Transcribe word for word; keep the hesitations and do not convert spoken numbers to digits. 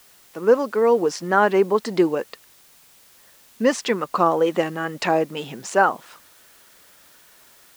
The little girl was not able to do it. Mister Macaulay then untied me himself.